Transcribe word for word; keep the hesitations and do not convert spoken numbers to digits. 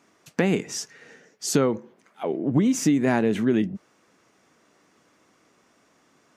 space. So we see that as really